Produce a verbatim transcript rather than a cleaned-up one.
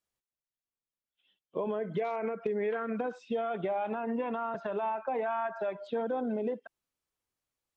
ओम ज्ञानतिमिरान्धस्य ज्ञानाञ्जनशलाकया चक्षुरुन्मीलितं